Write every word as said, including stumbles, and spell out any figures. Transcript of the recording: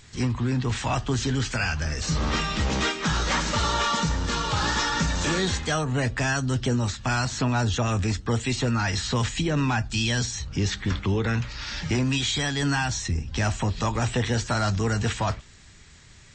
incluindo fotos ilustradas. Este é o recado que nos passam as jovens profissionais Sofia Matias, escritora, e Michele Nassi, que é a fotógrafa e restauradora de fotos.